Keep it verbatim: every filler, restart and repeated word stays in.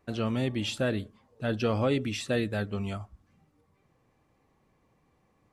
مجامع بیشتری در جاهای بیشتری در دنیا